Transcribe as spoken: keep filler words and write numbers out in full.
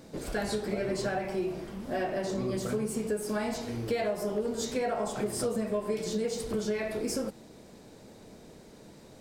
Portanto, eu queria deixar aqui uh, as minhas felicitações, quer aos alunos, quer aos professores envolvidos neste projeto e, sobretudo,